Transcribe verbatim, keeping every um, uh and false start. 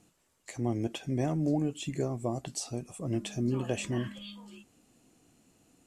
Kann man mit mehrmonatiger Wartezeit auf einen Termin rechnen?